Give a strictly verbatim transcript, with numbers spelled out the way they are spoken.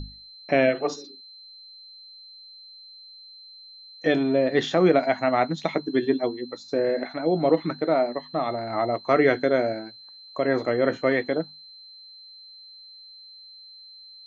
آه بص، ال- الشوي لا، احنا ما قعدناش لحد بالليل قوي، بس آه، احنا اول ما رحنا كده رحنا على على قرية كده، قرية صغيرة شوية كده.